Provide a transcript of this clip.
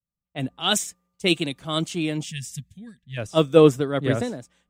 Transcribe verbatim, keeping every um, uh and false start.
and us taking a conscientious support yes. of those that represent yes. us.